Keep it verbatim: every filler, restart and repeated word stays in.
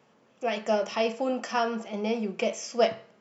like a typhoon comes and then you get swept